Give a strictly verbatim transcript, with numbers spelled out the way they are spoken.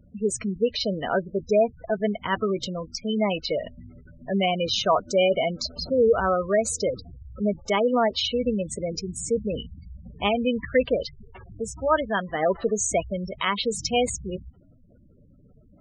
his conviction over the death of an Aboriginal teenager. A man is shot dead and two are arrested in a daylight shooting incident in Sydney. And in cricket, the squad is unveiled for the second Ashes Test with